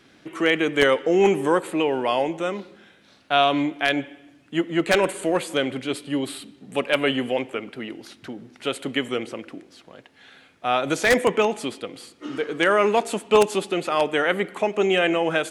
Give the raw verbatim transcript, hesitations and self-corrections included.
created their own workflow around them, um, and you, you cannot force them to just use whatever you want them to use, to, just to give them some tools, right? Uh, the same for build systems. There, there are lots of build systems out there. Every company I know has